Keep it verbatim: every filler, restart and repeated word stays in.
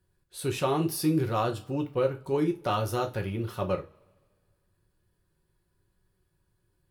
سشانت سنگھ راجپوت پر کوئی تازہ ترین خبر